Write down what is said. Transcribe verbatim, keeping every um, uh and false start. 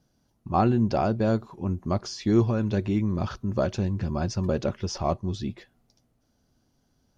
Malin Dahlberg und Max Sjöholm dagegen machten weiterhin gemeinsam bei Douglas Heart Musik.